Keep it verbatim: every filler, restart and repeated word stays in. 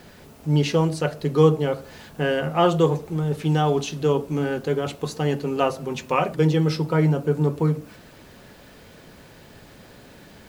miesiącach, tygodniach, aż do finału, czyli do tego, aż powstanie ten las bądź park. Będziemy szukali na pewno po